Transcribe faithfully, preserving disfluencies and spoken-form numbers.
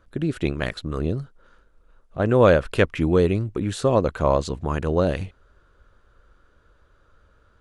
Good evening, Maximilian. I know I have kept you waiting, but you saw the cause of my delay.